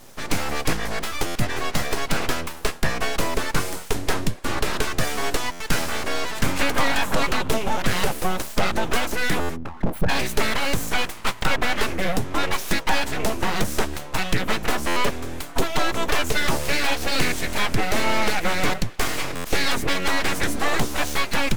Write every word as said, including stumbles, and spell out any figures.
As melhores escolhas pra chegar